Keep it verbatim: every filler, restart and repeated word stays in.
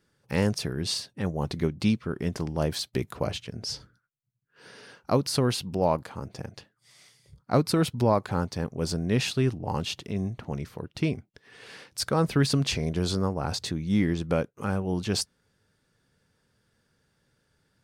answers and want to go deeper into life's big questions. Outsource blog content. Outsource blog content was initially launched in twenty fourteen. It's gone through some changes in the last two years, but I will just